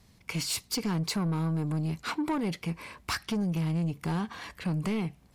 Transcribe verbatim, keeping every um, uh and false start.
그게 쉽지가 않죠. 마음의 문이 한 번에 이렇게 바뀌는 게 아니니까. 그런데